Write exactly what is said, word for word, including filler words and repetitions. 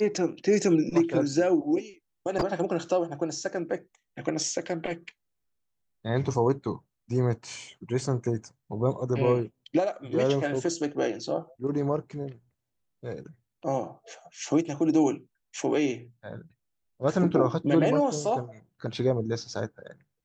تيتم تيتم لكوزاوي وانا وانا ممكن نختار. احنا كنا السكند باك احنا كنا السكند باك يعني انتوا فوتوا دي ماتش جيسون تيتم وبام اديباي. لا لا مش كان الفيرست باك باين صح؟ يوري ماركنن. اه فوتنا كل دول فوق ايه مثلا. انتوا لو اخدتوا كان كانش جامد لسه ساعتها يعني.